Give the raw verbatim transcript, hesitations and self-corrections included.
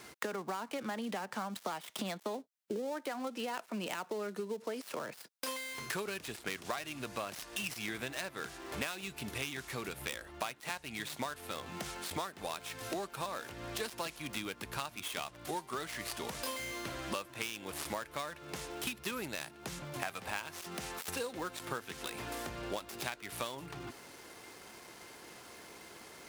Go to rocketmoney.com slash cancel or download the app from the Apple or Google Play stores. Coda just made riding the bus easier than ever. Now you can pay your Coda fare by tapping your smartphone, smartwatch, or card, just like you do at the coffee shop or grocery store. Love paying with SmartCard? Keep doing that. Have a pass? Still works perfectly. Want to tap your phone?